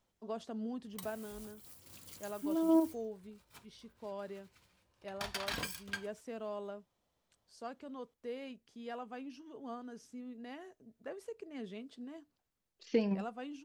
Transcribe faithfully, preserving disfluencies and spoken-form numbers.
gosta muito de banana, ela gosta Nossa. de couve, de chicória, ela gosta de acerola. Só que eu notei que ela vai enjoando, assim, né? Deve ser que nem a gente, né? Sim. Ela vai enjoando.